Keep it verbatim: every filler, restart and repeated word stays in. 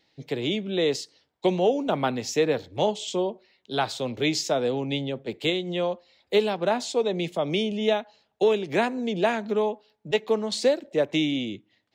increíbles, como un amanecer hermoso, la sonrisa de un niño pequeño, el abrazo de mi familia o el gran milagro de conocerte a ti.